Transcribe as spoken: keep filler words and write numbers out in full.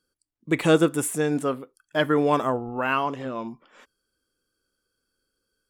because of the sins of everyone around him,